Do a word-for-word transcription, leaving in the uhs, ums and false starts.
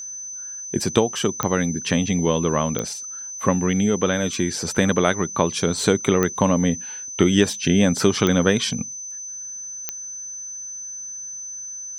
It's a talk show covering the changing world around us, from renewable energy, sustainable agriculture, circular economy, to E S G and social innovation.